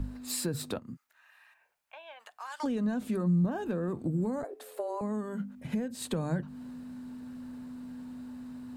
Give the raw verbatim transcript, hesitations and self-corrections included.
system. And oddly enough, your mother worked for Head Start